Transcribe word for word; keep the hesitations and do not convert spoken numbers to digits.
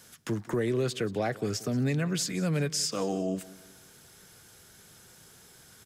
gray list or blacklist them, and they never see them, and it's so